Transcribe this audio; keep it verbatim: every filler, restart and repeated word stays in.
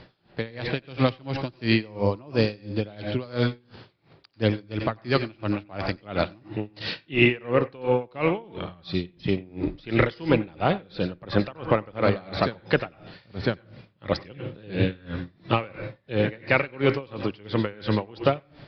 pero hay aspectos en los que hemos coincidido, ¿no? de, de la lectura del, del, del partido que nos, nos parecen claras, ¿no? Y Roberto Calvo, sí, sin, sin resumen nada, ¿eh? Sin presentarnos para empezar a saco. ¿Qué tal? Gracias. Arrastión. Eh, a ver, eh, ¿qué ha recurrido todos a Tucho? Eso me, eso me gusta.